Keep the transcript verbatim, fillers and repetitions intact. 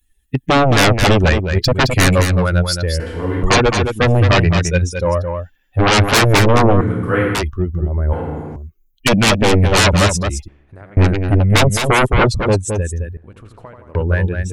It being now pretty late, we took his candles and went upstairs, where we parted with friendly heartiness at his door, and when I finally found a great improvement on my old one, it not being at all musty, and having an immense four-post bedstead in it, which was quite a little landed